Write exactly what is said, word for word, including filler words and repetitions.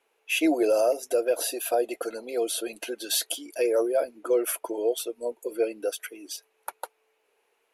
Chewella's diversified economy also includes a ski area and golf course, among other industries.